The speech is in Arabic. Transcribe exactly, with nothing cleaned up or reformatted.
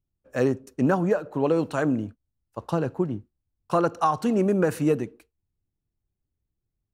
قالت إنه يأكل ولا يطعمني، فقال كلي. قالت أعطيني مما في يدك.